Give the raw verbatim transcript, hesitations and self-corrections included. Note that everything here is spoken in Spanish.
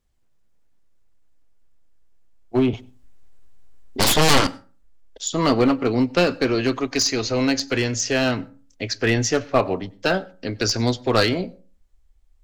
Uy, es una, es una buena pregunta, pero yo creo que sí, o sea, una experiencia, experiencia favorita, empecemos por ahí.